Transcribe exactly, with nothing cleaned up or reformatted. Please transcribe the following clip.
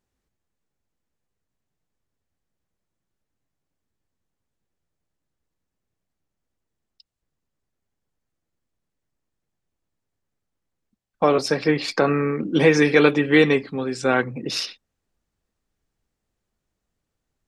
Aber tatsächlich, dann lese ich relativ wenig, muss ich sagen. Ich,